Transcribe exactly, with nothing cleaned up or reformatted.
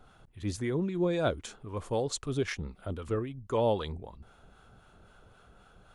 It is the only way out of a false position, and a very galling one.